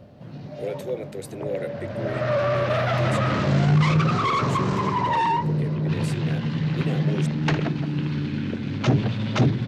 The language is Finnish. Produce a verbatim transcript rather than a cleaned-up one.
Olet huomattavasti nuorempi kuin minä. Minä muistan.